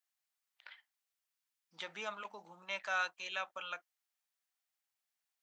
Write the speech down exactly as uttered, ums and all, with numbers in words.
जब भी हम लोग को घूमने का अकेलापन लग